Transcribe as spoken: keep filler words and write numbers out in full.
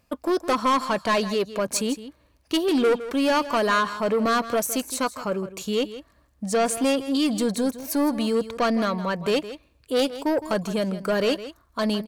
को तह हटाइएपछि केही लोकप्रिय कलाहरूमा प्रशिक्षकहरू थिए जसले यी जुजुत्सु व्युत्पन्नमध्ये एकको अध्ययन गरे अनि